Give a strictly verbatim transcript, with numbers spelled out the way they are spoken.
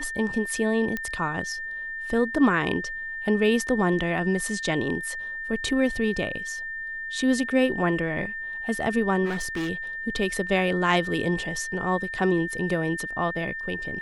and concealing its cause, filled the mind and raised the wonder of Missus Jennings for two or three days. She was a great wonderer, as everyone must be who takes a very lively interest in all the comings and goings of all their acquaintance.